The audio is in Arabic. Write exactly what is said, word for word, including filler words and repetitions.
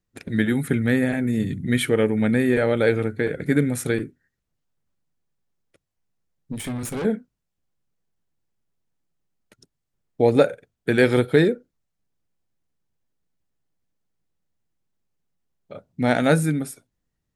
مليون في المية يعني، مش ولا رومانية ولا إغريقية، أكيد المصرية. مش المصرية. والله. الإغريقية. ما أنزل مس...